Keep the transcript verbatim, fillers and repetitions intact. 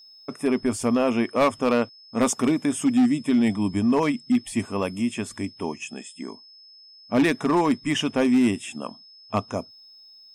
Характеры персонажей автора раскрыты с удивительной глубиной и психологической точностью. Олег Рой пишет о вечном, о Кап